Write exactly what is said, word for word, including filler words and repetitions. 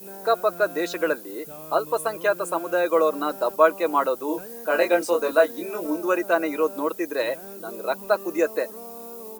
ಅಕ್ಕಪಕ್ಕ ದೇಶಗಳಲ್ಲಿ ಅಲ್ಪಸಂಖ್ಯಾತ ಸಮುದಾಯಗಳವ್ರನ್ನ ದಬ್ಬಾಳಿಕೆ ಮಾಡೋದು, ಕಡೆಗಣಿಸೋದೆಲ್ಲ ಇನ್ನೂ ಮುಂದುವರಿತಾನೆ ಇರೋದ್ ನೋಡ್ತಿದ್ರೆ ನಂಗ್ ರಕ್ತ ಕುದಿಯತ್ತೆ.